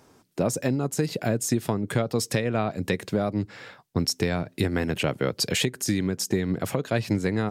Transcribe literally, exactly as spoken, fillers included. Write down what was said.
Das ändert sich, als sie von Curtis Taylor entdeckt werden und der ihr Manager wird. Er schickt sie mit dem erfolgreichen Sänger